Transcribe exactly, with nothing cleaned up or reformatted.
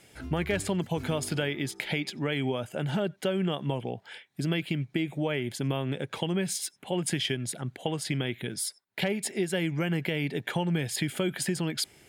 My guest on the podcast today is Kate Raworth, and her donut model is making big waves among economists, politicians and policymakers. Kate is a renegade economist who focuses on exploring